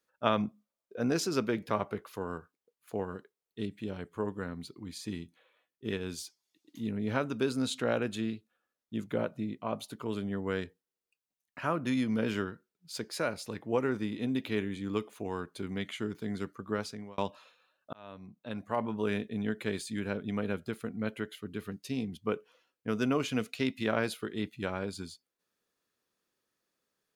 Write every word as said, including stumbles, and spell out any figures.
Um, and this is a big topic for for A P I programs that we see is, you know, you have the business strategy, you've got the obstacles in your way. How do you measure success? Like, what are the indicators you look for to make sure things are progressing well? Um, and probably in your case, you'd have you might have different metrics for different teams. But you know, the notion of K P Is for A P Is is